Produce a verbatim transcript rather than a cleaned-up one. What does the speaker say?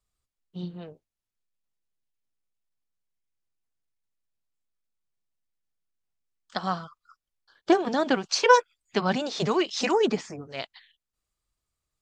うんうん。ああ。でもなんだろう、千葉って割にひどい広いですよね。